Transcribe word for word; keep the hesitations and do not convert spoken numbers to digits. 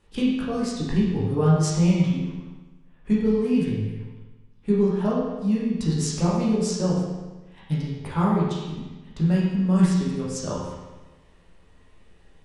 Keep close to people who understand you, who believe in you, who will help you to discover yourself and encourage you to make the most of yourself.